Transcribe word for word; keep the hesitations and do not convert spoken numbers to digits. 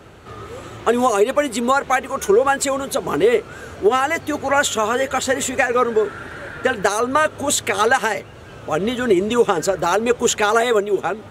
अनि उहाँ अहिले पनि जिम्मेवार पार्टीको ठुलो मान्छे हुनुहुन्छ भने उहाँले त्यो कुरा सहजै कसरी स्वीकार गर्नुभयो? त्यसले दालमा कुछ काला है भन्ने जुन हिन्दी उखान छ, दाल में कुछ काला है भन्ने उखान